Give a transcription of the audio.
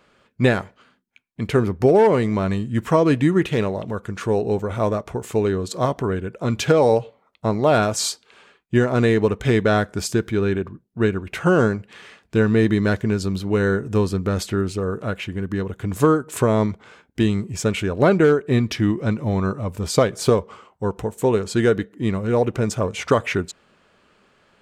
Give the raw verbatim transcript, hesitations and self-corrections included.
Now, in terms of borrowing money, you probably do retain a lot more control over how that portfolio is operated until, unless you're unable to pay back the stipulated rate of return. There may be mechanisms where those investors are actually going to be able to convert from being essentially a lender into an owner of the site, so or portfolio. So you got to be, you know, it all depends how it's structured.